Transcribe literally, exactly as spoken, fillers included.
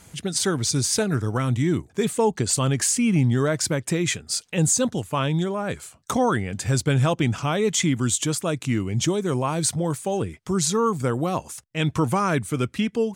Management services centered around you. They focus on exceeding your expectations and simplifying your life. Corient has been helping high achievers just like you enjoy their lives more fully, preserve their wealth, and provide for the people,